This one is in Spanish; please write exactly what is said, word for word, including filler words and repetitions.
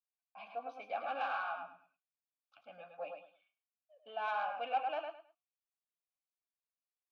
ay, ¿cómo se llama? La, se me fue. La, pues la plaza